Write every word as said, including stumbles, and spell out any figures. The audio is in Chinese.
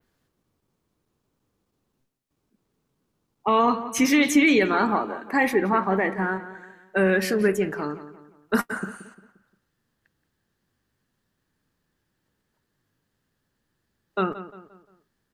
哦，其实其实也蛮好的，碳水的话，好歹它呃胜在健康。嗯